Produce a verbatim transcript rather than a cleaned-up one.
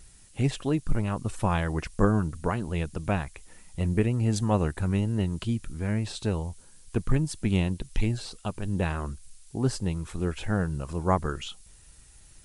hastily putting out the fire which burned brightly at the back, and bidding his mother come in and keep very still, the prince began to pace up and down, listening for the return of the robbers.